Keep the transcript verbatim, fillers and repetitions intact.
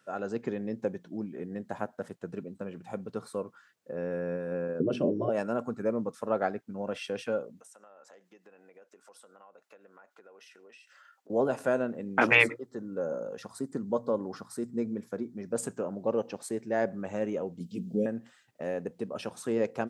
على ذكر إن أنت بتقول إن أنت حتى في التدريب أنت مش بتحب تخسر، آآ ما شاء الله، يعني أنا كنت دايمًا باتفرّج عليك من ورا الشاشة، بس أنا سعيد جدًا إن جات لي الفرصة إن أنا أقعد أتكلّم معاك كده وِش لوِش، وواضح فعلًا إن حبيبي. شخصية ال شخصية البطل وشخصية نجم الفريق مش بس بتبقى مجرّد شخصية لاعب مهاري أو بيجيب جوان، آآ ده بتبقى شخصية كاملة